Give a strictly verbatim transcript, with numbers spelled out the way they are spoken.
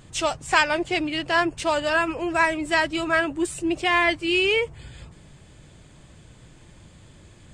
چا... سلام که میدادم چادرم اون ور میزدی و منو بوس میکردی.